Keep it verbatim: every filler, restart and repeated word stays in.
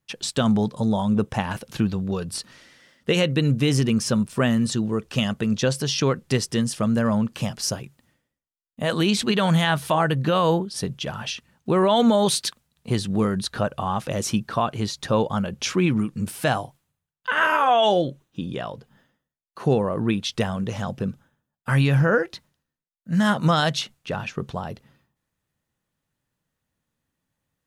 stumbled along the path through the woods. They had been visiting some friends who were camping just a short distance from their own campsite. "At least we don't have far to go," said Josh. "We're almost—" His words cut off as he caught his toe on a tree root and fell. "Ow!" he yelled. Cora reached down to help him. "Are you hurt?" "Not much," Josh replied.